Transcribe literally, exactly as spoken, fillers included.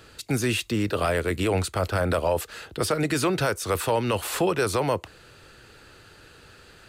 sich die drei Regierungsparteien darauf, dass eine Gesundheitsreform noch vor der Sommer